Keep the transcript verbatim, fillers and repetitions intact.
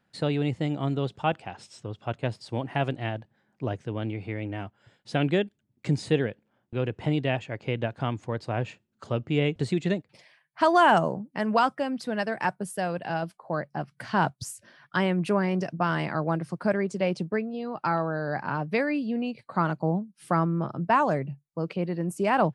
sell you anything on those podcasts. Those podcasts won't have an ad like the one you're hearing now. Sound good? Consider it. Go to penny-arcade.com forward slash Club P A to see what you think. Hello, and welcome to another episode of Court of Cups. I am joined by our wonderful coterie today to bring you our uh, very unique chronicle from Ballard, located in Seattle.